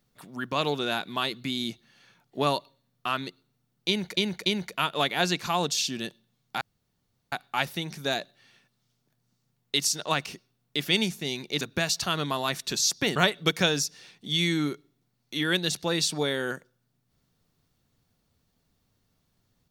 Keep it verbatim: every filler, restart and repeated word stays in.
rebuttal to that might be, well, I'm in, in, in like as a college student, I, I think that it's like, if anything, it's the best time of my life to spend, right? Because you, you're in this place where